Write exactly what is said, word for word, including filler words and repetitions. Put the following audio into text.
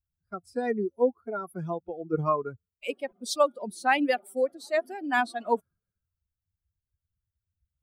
gaat zij nu ook graven helpen onderhouden. Ik heb besloten om zijn werk voor te zetten na zijn overlijden.